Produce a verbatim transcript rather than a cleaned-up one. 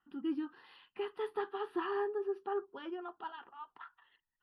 que yo, ¿qué te está pasando? Eso es para el cuello, no para la ropa.